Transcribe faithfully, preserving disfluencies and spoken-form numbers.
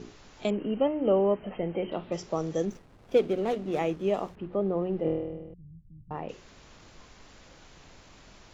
An even lower percentage of respondents said they like the idea of people knowing the right.